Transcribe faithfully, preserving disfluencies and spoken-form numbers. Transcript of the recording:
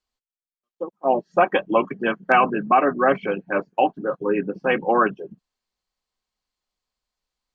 The so-called second locative found in modern Russian has ultimately the same origins.